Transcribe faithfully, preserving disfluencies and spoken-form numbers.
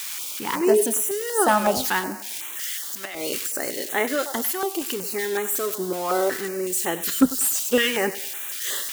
Yeah, Me this is too. so much fun. Very excited. I feel, I feel like I can hear myself more in these headphones today, and